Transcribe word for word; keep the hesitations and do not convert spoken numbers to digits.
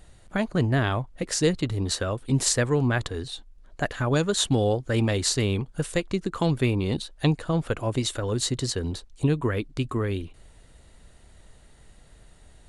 Franklin now exerted himself in several matters that, however small they may seem, affected the convenience and comfort of his fellow citizens in a great degree.